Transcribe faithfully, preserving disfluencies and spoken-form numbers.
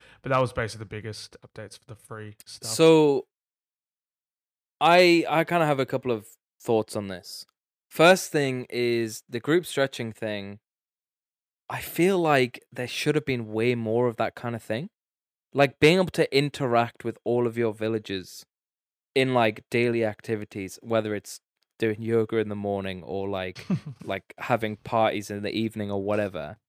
But that was basically the biggest updates for the free stuff. So, I I kind of have a couple of thoughts on this. First thing is the group stretching thing. I feel like there should have been way more of that kind of thing. Like being able to interact with all of your villagers in like daily activities, whether it's doing yoga in the morning or like like having parties in the evening or whatever.